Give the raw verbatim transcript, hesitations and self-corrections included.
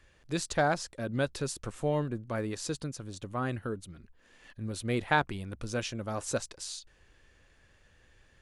This task Admetus performed by the assistance of his divine herdsman, and was made happy in the possession of Alcestis.